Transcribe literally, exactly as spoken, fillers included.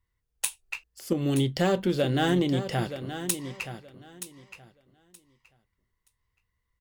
Thumuni tatu za nane ni tatu.